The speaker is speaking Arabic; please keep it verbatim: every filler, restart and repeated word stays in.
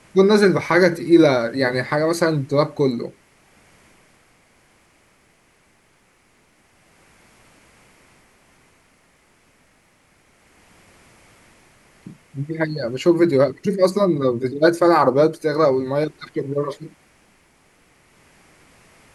تكون نازل بحاجة تقيلة، يعني حاجة مثلا الدولاب كله. دي حقيقة، بشوف فيديوهات، بشوف أصلا فيديوهات فعلا عربيات بتغرق والمية بتخرج بره.